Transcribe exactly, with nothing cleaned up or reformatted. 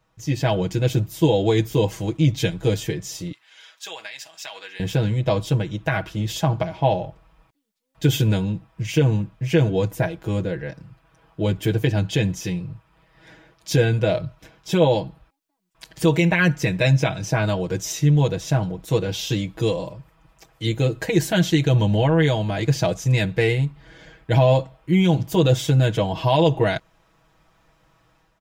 际上我真的是作威作福一整个学期，就我难以想象我的人生能遇到这么一大批上百号就是能任任我宰割的人，我觉得非常震惊，真的。就就跟大家简单讲一下呢，我的期末的项目做的是一个一个可以算是一个 memorial 嘛，一个小纪念碑，然后运用做的是那种 hologram。